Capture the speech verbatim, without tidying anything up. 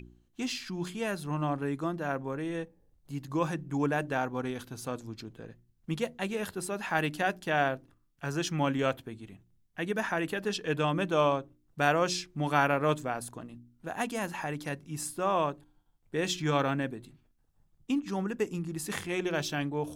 یه شوخی از رونالد ریگان درباره دیدگاه دولت درباره اقتصاد وجود داره. میگه اگه اقتصاد حرکت کرد ازش مالیات بگیرین، اگه به حرکتش ادامه داد براش مقررات وضع کنین و اگه از حرکت ایستاد بهش یارانه بدین. این جمله به انگلیسی خیلی قشنگ و